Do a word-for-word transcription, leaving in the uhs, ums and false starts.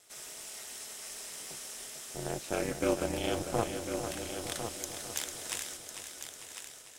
And that's how you build an amp.